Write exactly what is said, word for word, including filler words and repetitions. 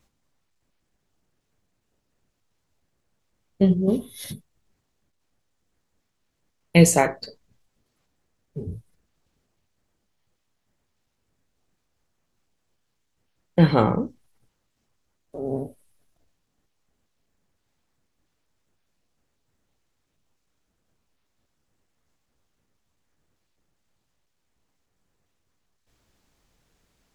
Ujú. Exacto. Ajá.